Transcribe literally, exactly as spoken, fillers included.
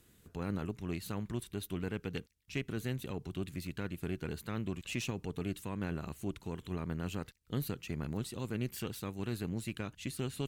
Poiana Lupului s-a umplut destul de repede. Cei prezenți au putut vizita diferitele standuri și și-au potolit foamea la food court-ul amenajat. Însă cei mai mulți au venit să savureze muzica și să